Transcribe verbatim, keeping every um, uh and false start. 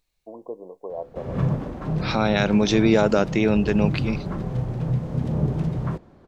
School के दिनों को याद कर रहा हूँ। हाँ यार, मुझे भी याद आती है उन दिनों की।